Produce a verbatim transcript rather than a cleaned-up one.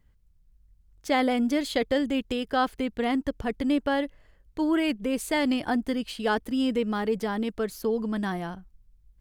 Challenger shuttle they take of दे परैंत्त फटने पर पूरे देसै ने अंतरिक्ष यात्रियें दे मारे जाने पर सोग मनाया।